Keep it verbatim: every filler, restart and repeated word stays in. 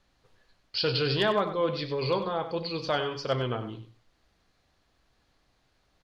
Przedrzeźniała go dziwożona, podrzucając ramionami.